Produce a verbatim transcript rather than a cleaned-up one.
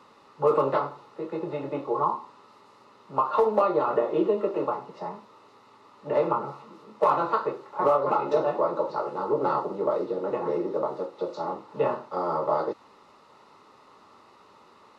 mười phần trăm cái, cái, cái giê đê pê của nó, mà không bao giờ để ý đến cái tư bản chất xám để mà qua nó phát triển. Vâng, bản chất của Cộng sản Việt Nam lúc nào cũng như vậy, cho nên nó để ý đến tư bản chất chất xám. Yeah. À, và cái